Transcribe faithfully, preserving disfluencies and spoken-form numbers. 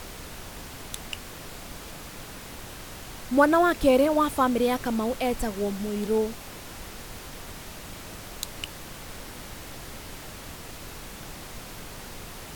Mwana wa kere wa family ya Kamau etagwo Muiru.